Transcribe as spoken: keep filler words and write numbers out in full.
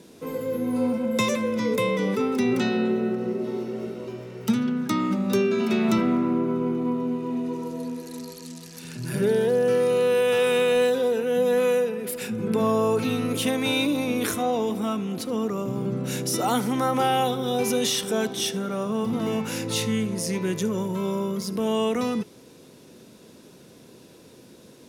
با این که میخواهم تو را، سهمم از عشقت چرا چیزی به جز باران